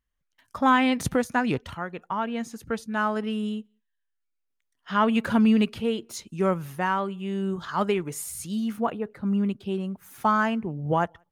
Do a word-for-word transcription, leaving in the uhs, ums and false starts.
client's personality, your target audience's personality, how you communicate your value, how they receive what you're communicating. Find what